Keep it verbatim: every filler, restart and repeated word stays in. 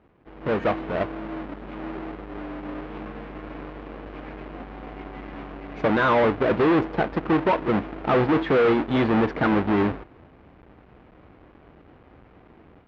Goes off there. So now all I've got to do is tactically block them. I was literally using this camera view